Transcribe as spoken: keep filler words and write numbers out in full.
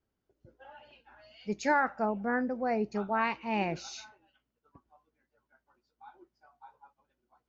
The charcoal burned away to white ash.